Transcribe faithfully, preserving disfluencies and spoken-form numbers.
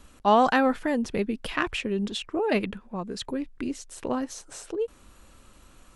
All our friends may be captured and destroyed while this great beast lies asleep.